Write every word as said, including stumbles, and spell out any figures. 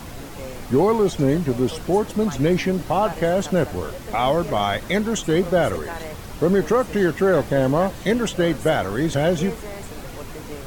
You're listening to the Sportsman's Nation Podcast Network, powered by Interstate Batteries. From your truck to your trail camera, Interstate Batteries has you